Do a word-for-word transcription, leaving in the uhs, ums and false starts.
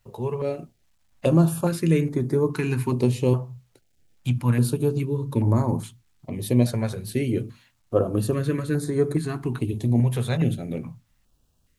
curva es más fácil e intuitivo que el de Photoshop y por eso yo dibujo con mouse. A mí se me hace más sencillo, pero a mí se me hace más sencillo quizás porque yo tengo muchos años usándolo.